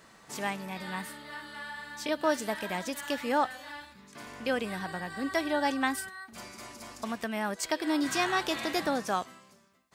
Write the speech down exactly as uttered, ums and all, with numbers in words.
しわいになります。塩麹だけで味付け不要、料理の幅がぐんと広がります。お求めはお近くの日夜マーケットでどうぞ。